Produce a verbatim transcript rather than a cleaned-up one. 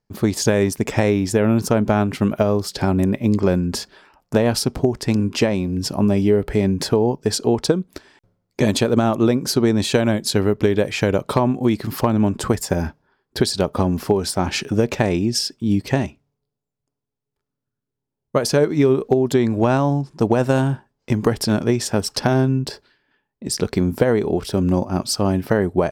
For you today is the K's. They're an unsigned band from Earlstown in England. They are supporting James on their European tour this autumn. Go and check them out. Links will be in the show notes over at blue deck show dot com, or you can find them on Twitter, twitter.com forward slash the K's UK. Right, so you're all doing well. The weather, in Britain at least, has turned. It's looking very autumnal outside, very wet